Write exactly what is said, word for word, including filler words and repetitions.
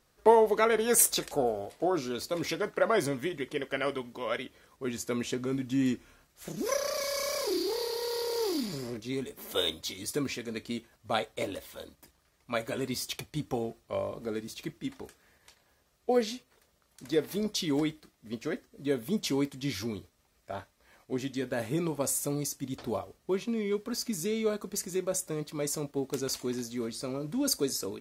Povo galerístico, hoje estamos chegando para mais um vídeo aqui no canal do Gore. Hoje estamos chegando de... de elefante. Estamos chegando aqui by elephant. My galeristic people. Ó, oh, galeristic people. Hoje, dia vinte e oito... vinte e oito? Dia vinte e oito de junho, tá? Hoje é dia da renovação espiritual. Hoje eu pesquisei, olha que eu pesquisei bastante, mas são poucas as coisas de hoje. São duas coisas só hoje.